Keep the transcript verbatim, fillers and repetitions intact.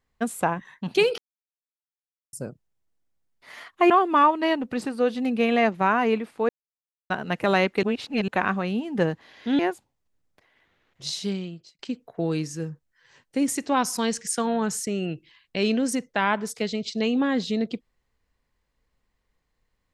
Pensar. Quem que usa? Aí normal, né? Não precisou de ninguém levar. Ele foi, na- naquela época, ele não tinha carro ainda. Hum, Mesmo. gente, que coisa. Tem situações que são assim, é, inusitadas que a gente nem imagina que